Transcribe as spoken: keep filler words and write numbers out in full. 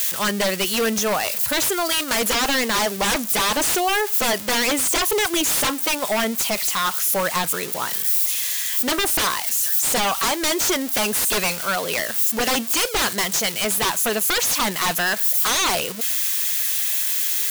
on there that you enjoy. Personally, my daughter and I love Datasaur, but there is definitely something on TikTok for everyone. Number five. So I mentioned Thanksgiving earlier. What I did not mention is that for the first time ever, I